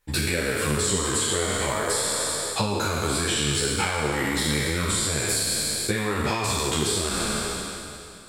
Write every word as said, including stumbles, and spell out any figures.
together from assorted scrap parts. Whole compositions and power readings made no sense. They were impossible to assign.